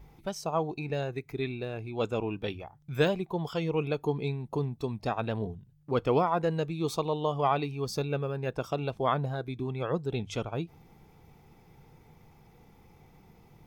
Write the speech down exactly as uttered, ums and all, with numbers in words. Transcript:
فاسعوا إلى ذكر الله وذروا البيع، ذلكم خير لكم إن كنتم تعلمون. وتوعد النبي صلى الله عليه وسلم من يتخلف عنها بدون عذر شرعي